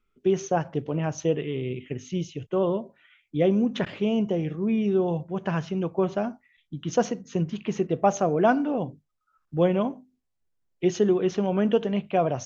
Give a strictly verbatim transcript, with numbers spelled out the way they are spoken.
pesas, te pones a hacer eh, ejercicios, todo, y hay mucha gente, hay ruidos, vos estás haciendo cosas, y quizás sentís que se te pasa volando, bueno, ese, ese momento tenés que abrazar.